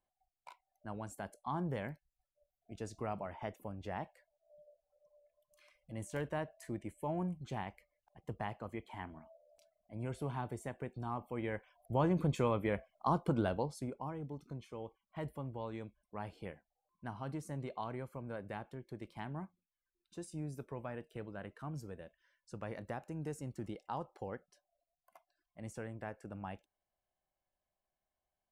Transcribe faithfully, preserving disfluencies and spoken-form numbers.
Now, once that's on there, we just grab our headphone jack and insert that to the phone jack at the back of your camera. And you also have a separate knob for your volume control of your output level, so you are able to control headphone volume right here. Now, how do you send the audio from the adapter to the camera? Just use the provided cable that it comes with it. So by adapting this into the out port and inserting that to the mic